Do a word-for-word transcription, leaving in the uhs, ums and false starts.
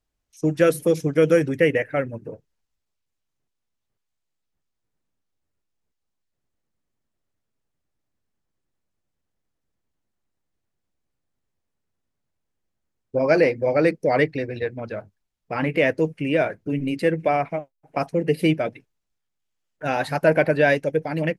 সূর্যাস্ত সূর্যোদয় দুইটাই দেখার মতো। বগালে বগালে তো আরেক লেভেলের মজা। পানিটা এত ক্লিয়ার, তুই নিচের পা পাথর দেখেই পাবি। আহ সাঁতার কাটা যায়, তবে পানি অনেক